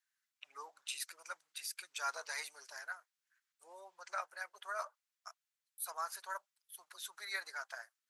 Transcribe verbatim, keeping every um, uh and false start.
लोग जिसके मतलब जिसके ज्यादा दहेज मिलता है ना, वो मतलब अपने आप को थोड़ा अ, समाज से थोड़ा सुपीरियर दिखाता है।